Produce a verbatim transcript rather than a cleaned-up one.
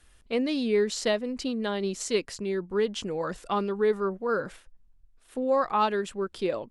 In the year seventeen ninety-six, near Bridgenorth on the River Wherfe, four otters were killed.